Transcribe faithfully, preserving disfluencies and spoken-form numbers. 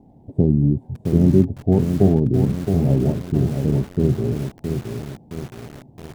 So use standard port forwarding if I want to install servers.